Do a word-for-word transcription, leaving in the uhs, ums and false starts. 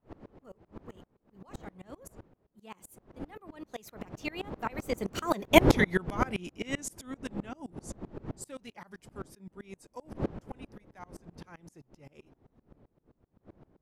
Whoa, wait, we wash our nose? Yes, the number one place where bacteria, viruses, and pollen enter your body is through the nose. So the average person breathes over twenty-three thousand times a day.